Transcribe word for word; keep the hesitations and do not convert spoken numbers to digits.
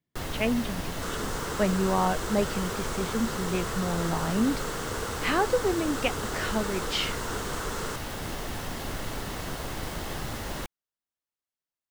changing decisions, when you are making a decision to live more aligned. How do women get the courage